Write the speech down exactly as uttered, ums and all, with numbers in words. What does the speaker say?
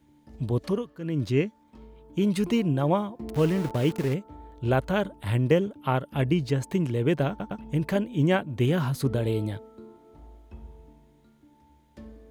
ᱵᱚᱛᱚᱨᱚᱜ ᱠᱟᱹᱱᱟᱹᱧ ᱡᱮ ᱤᱧ ᱡᱩᱫᱤ ᱱᱟᱣᱟ ᱯᱳᱞᱮᱱᱰ ᱵᱟᱭᱤᱠ ᱨᱮ ᱞᱟᱛᱟᱨ ᱦᱮᱱᱰᱮᱞ ᱟᱨ ᱟᱹᱰᱤ ᱡᱟᱹᱥᱛᱤᱧ ᱞᱮᱵᱮᱫᱟ ᱮᱱᱠᱷᱟᱱ ᱤᱧᱟᱹᱜ ᱫᱮᱭᱟ ᱦᱟᱹᱥᱩ ᱫᱟᱲᱮᱭᱟᱧᱟ ᱾